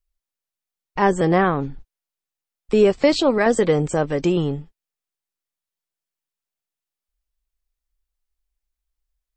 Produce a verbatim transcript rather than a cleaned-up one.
As a noun, the official residence of a dean.